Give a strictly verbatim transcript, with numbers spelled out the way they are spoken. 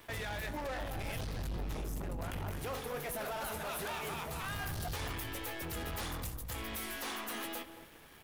Yo tuve que salvar la situación.